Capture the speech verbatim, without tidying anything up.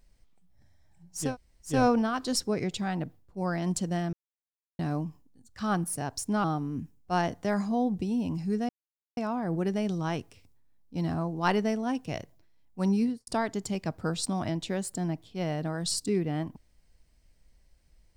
So, yeah. so yeah. not just what you're trying to pour into them, you know, concepts, um, but their whole being, who they are, what do they like, you know, why do they like it? When you start to take a personal interest in a kid or a student,